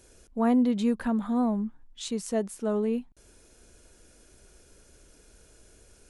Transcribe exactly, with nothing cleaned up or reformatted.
When did you come home? She said slowly.